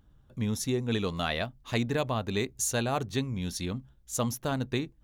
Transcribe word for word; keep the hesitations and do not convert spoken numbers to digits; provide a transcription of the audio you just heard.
മ്യൂസിയങ്ങളിലൊന്നായ ഹൈദരാബാദിലെ Salaar Jung museum സംസ്ഥാനത്തെ